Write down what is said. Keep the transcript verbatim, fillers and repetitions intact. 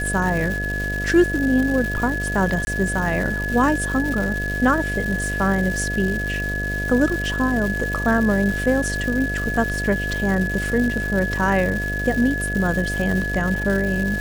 Sire, truth in the inward parts thou dost desire, wise hunger, not a fitness fine of speech. The little child that clamoring fails to reach with upstretched hand the fringe of her attire, yet meets the mother's hand down hurrying,